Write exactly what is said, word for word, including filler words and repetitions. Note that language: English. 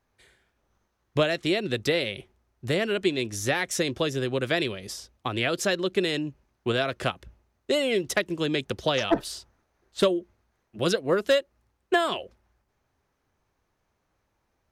But at the end of the day, they ended up being the exact same place that they would have anyways. On the outside looking in, without a cup. They didn't even technically make the playoffs. So, was it worth it? No.